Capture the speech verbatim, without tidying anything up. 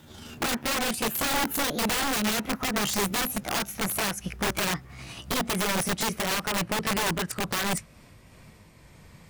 Na području Silice i dalje je neprohodno šezdeset posto seoskih puteva. Intenzivno se čiste lokalni putevi u brdsko-planinskim